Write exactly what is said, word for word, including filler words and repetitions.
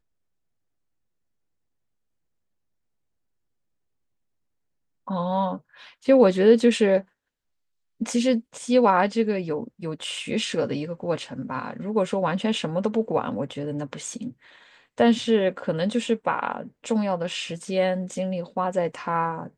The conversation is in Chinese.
哦，其实我觉得就是，其实鸡娃这个有有取舍的一个过程吧。如果说完全什么都不管，我觉得那不行。但是可能就是把重要的时间精力花在他